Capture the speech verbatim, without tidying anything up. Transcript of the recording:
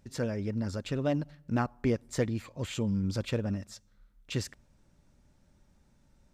tři celá jedna za červen na pět celá osm za červenec. Český